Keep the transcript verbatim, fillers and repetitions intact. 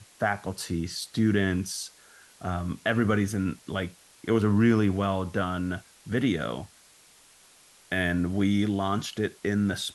faculty, students, um, everybody's in, like, it was a really well done video. And we launched it in the